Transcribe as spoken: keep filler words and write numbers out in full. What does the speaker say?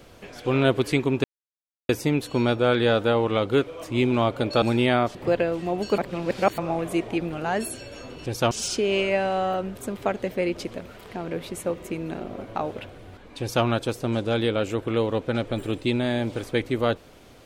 Spune-ne puțin cum te simți cu medalia de aur la gât, imnul a cântat România. Mă bucur că am auzit imnul azi și uh, sunt foarte fericită că am reușit să obțin uh, aur. Ce înseamnă această medalie la Jocurile Europene pentru tine în perspectiva